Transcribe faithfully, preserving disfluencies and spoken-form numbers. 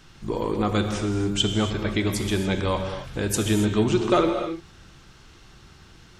bo nawet przedmioty takiego codziennego, codziennego użytku, ale